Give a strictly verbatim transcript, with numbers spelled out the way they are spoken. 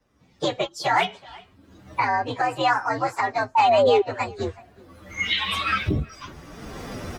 keep it short uh, because we are almost out of time and we have to continue.